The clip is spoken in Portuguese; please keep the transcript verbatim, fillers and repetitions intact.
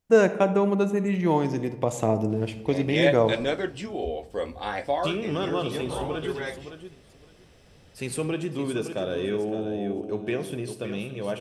É, cada uma das religiões ali do passado, né? Acho que coisa And bem yet legal. another jewel from Ivar Sim, in mano, your mano, sem sombra general de, sem direction. sombra de, sem sombra de dúvidas, cara. Eu, eu penso nisso também. Eu acho